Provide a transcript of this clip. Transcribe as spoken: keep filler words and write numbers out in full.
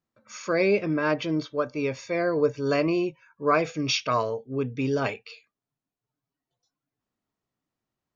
Frey imagines what the affair with Leni Riefenstahl would be like.